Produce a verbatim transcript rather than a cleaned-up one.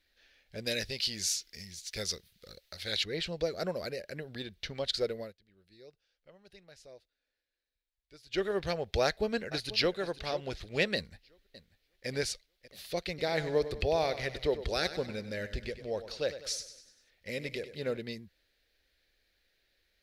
And then I think he's he's has a, a infatuation with Black. I don't know. I didn't, I didn't read it too much because I didn't want it to be revealed. But I remember thinking to myself, does the Joker have a problem with black women, or does the Joker have a problem with women? And this fucking guy who wrote the blog had to throw black women in there to get more clicks and to get, you know what I mean?